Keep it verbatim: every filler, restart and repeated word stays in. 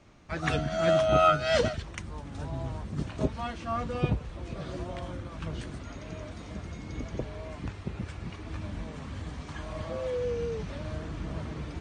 عدل عدل الله شهادة